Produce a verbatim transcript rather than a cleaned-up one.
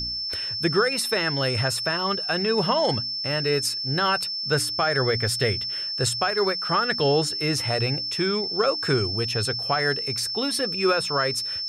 The Grace family has found a new home, and it's not the Spiderwick estate. The Spiderwick Chronicles is heading to Roku, which has acquired exclusive U S rights